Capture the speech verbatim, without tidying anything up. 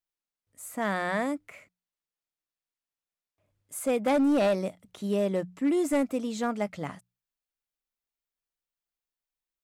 cinq. C'est Daniel qui est le plus intelligent de la classe.